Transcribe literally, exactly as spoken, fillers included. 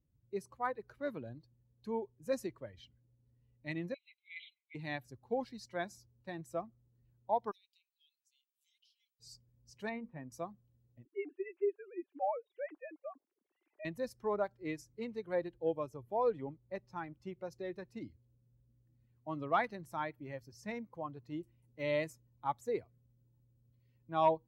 is quite equivalent to this equation. And in this equation, we have the Cauchy stress tensor operating on the virtuous strain tensor, an infinitesimally small strain tensor. And this product is integrated over the volume at time t plus delta t. On the right-hand side, we have the same quantity as up there. Now,